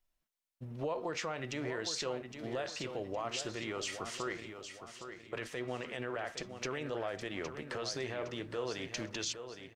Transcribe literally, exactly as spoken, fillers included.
what we're trying to do here is still let people watch the videos for free. But if they want to interact during the live video, because they have the ability to dis